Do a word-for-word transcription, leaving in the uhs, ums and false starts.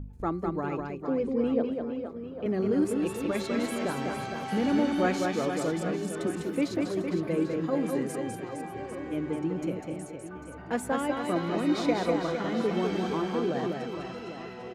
From the right, who is kneeling. In a loose expressionist style, minimal brush strokes are used to efficiently convey the poses in the details. Aside from one shadow behind the woman on the left,